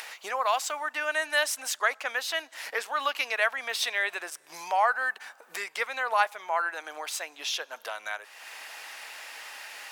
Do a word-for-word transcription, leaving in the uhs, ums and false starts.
You know what also we're doing in this, in this Great Commission, is we're looking at every missionary that has martyred, given their life and martyred them, and we're saying you shouldn't have done that.